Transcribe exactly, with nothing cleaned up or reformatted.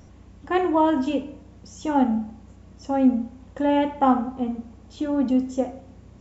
Kanwaljit Soin Soin Claire Tham and Chew Joo Chiat